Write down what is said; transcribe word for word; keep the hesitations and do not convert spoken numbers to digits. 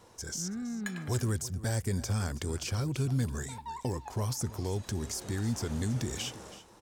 Mm. Whether it's back in time to a childhood memory or across the globe to experience a new dish,